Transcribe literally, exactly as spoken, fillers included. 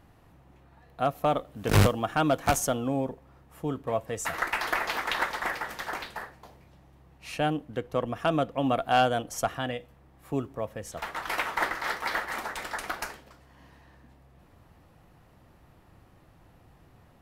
أفر دكتور محمد حسن نور فول بروفيسور. شن دكتور محمد عمر آدن صحاني فول بروفيسور.